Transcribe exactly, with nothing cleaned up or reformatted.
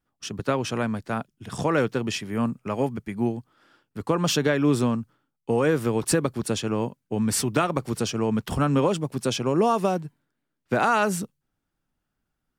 שבית"ר ירושלים הייתה לכל היותר בשוויון, לרוב בפיגור, וכל מה שגיא לוזון אוהב ורוצה בקבוצה שלו, או מסודר בקבוצה שלו, או מתוכנן מראש בקבוצה שלו, לא עבד. ואז